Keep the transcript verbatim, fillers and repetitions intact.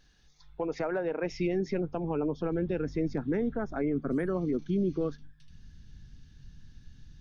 Cuando se habla de residencia no estamos hablando solamente de residencias médicas, hay enfermeros, bioquímicos,